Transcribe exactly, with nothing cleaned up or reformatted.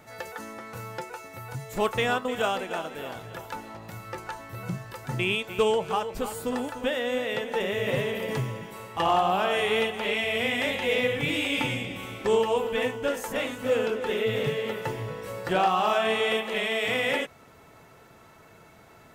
छोटियां नूं याद करदे आ नी दो हाथ सूबे दे आए ने भी गोबिंद सिंह दे जाए ने